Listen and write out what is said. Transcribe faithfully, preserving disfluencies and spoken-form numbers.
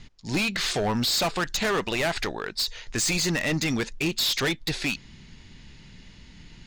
League form suffered terribly afterwards, the season ending with eight straight defeats.